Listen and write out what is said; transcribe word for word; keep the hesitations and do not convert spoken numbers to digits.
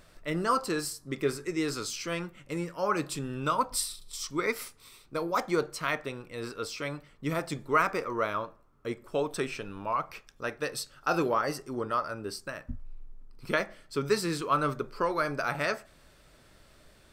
And notice, because it is a string, and in order to note Swift that what you're typing is a string, you have to grab it around a quotation mark like this. Otherwise, it will not understand. Okay, so this is one of the programs that I have.